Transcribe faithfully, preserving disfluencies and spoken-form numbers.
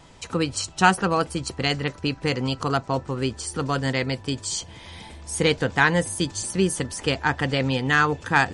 Čković, Časlav Ocić, Predrag Piper, Nikola Popović, Slobodan Remetić, Sreto Tanasić, svi Srpske akademije nauka,